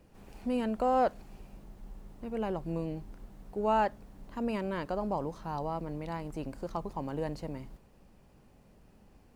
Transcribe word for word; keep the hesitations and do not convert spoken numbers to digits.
ไม่งั้นก็ไม่เป็นไรหรอกมึงกูว่าถ้าไม่งั้นน่ะก็ต้องบอกลูกค้าว่ามันไม่ได้จริงๆคือเขาเพิ่งขอมาเลื่อนใช่ไหม